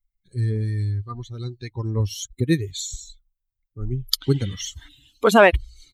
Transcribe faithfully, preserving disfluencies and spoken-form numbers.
Eh, vamos adelante con los quereres. Noemí, cuéntanos. Pues a ver,